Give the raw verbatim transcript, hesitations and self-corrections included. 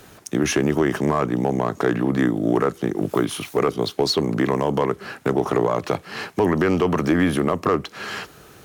i više njihovih mladih momaka i ljudi u ratni, u koji su ratno sposobni bilo na obali nego Hrvata. Mogli bi jednu dobru diviziju napraviti.